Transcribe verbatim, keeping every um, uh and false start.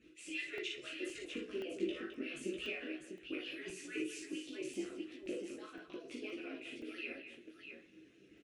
Savage plays particularly as the dark massive terror, where hear a slight squeaky sound that is not altogether unfamiliar.